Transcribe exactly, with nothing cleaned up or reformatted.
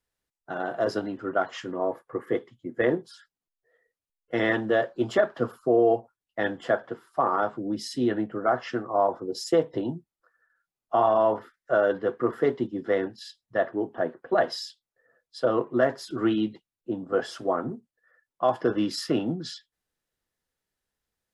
uh, as an introduction of prophetic events. And uh, in chapter four and chapter five, we see an introduction of the setting of uh, the prophetic events that will take place. So let's read in verse one. After these things,